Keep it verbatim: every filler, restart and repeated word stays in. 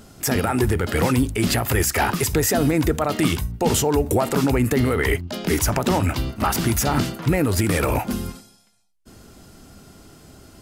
Pizza grande de pepperoni hecha fresca, especialmente para ti, por solo cuatro noventa y nueve. Pizza Patrón, más pizza, menos dinero.